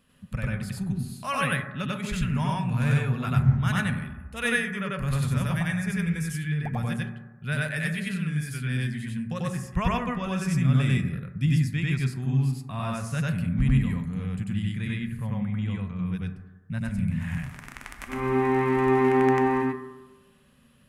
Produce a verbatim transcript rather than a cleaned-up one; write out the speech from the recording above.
Private schools all right ल question रङ भयो होला माने मैले तर एक कुरा प्रश्न छ financial मिनिस्ट्रीले budget raw education मिनिस्ट्रीले education policy proper policy नल्याइदिएर these big schools are sucking mediocre to degrade from mediocre with nothing in hand.